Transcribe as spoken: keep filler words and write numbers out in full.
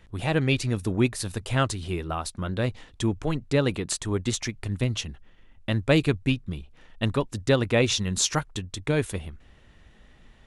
We had a meeting of the Whigs of the county here last Monday to appoint delegates to a district convention, and Baker beat me and got the delegation instructed to go for him.